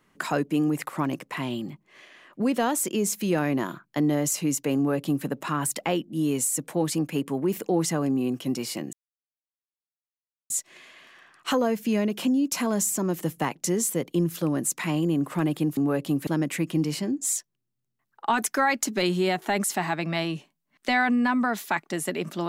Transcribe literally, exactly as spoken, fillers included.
coping with chronic pain. With us is Fiona, a nurse who's been working for the past eight years supporting people with autoimmune conditions. Hello, Fiona. Can you tell us some of the factors that influence pain in chronic working inflammatory conditions? Oh, it's great to be here. Thanks for having me. There are a number of factors that influence